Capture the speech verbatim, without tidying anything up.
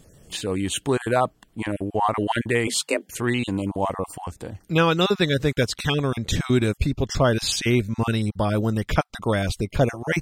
So you split it up, you know, water one day, skip three, and then water a fourth day. Now, another thing I think that's counterintuitive, people try to save money by when they cut the grass, they cut it right